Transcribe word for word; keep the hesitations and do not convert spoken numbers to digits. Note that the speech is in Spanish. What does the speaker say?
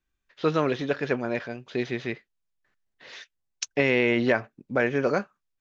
Son nombrecitos que se manejan. Sí, sí, sí. Eh, ya. Vale, ¿te toca?